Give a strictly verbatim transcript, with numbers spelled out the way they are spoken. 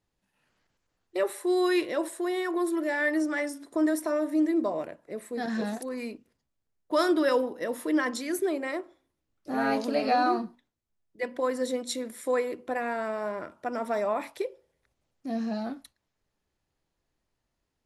Eu fui, eu fui em alguns lugares, mas quando eu estava vindo embora. Eu fui, eu Aham. fui, quando eu, eu fui na Disney, né? Em Ai, que Orlando. legal. Depois a gente foi para para Nova York. Aham.